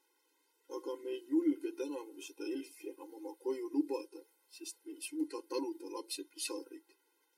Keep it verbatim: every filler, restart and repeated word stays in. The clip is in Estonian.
Aga me ei julge tänavu seda elfi enam oma koju lubada, sest me ei suuda taluda lapse pisaraid.